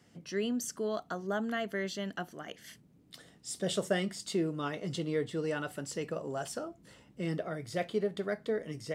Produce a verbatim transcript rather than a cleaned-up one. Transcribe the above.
Dream School alumni version of life. Special thanks to my engineer, Juliana Fonseca Oleso, and our executive director and executive